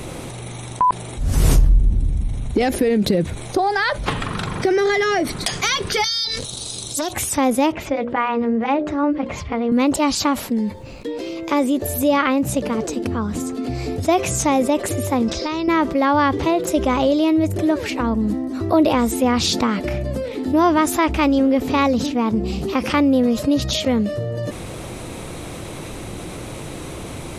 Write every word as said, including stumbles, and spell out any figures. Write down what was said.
Der Filmtipp. Ton ab. Kamera läuft. Action! sechs zwei sechs wird bei einem Weltraumexperiment erschaffen. Er sieht sehr einzigartig aus. sechs zwei sechs ist ein kleiner, blauer, pelziger Alien mit Glubschaugen. Und er ist sehr stark. Nur Wasser kann ihm gefährlich werden. Er kann nämlich nicht schwimmen.